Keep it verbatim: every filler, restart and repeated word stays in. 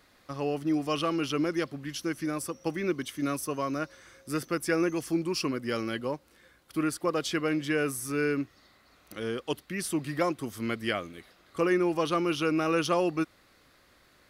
Na Hołowni uważamy, że media publiczne powinny być finansowane ze specjalnego funduszu medialnego, który składać się będzie z y, odpisu gigantów medialnych. Kolejno uważamy, że należałoby